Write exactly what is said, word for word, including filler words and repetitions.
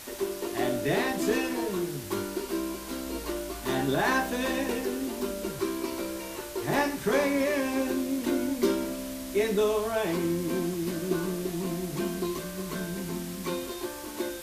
and dancing and laughing and praying in the rain.